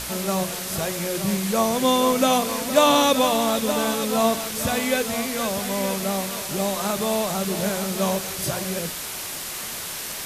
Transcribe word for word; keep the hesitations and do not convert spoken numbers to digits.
الله سيدي يا مولا يا أبا عبد الله سيدي يا مولا يا أبا عبد الله سيد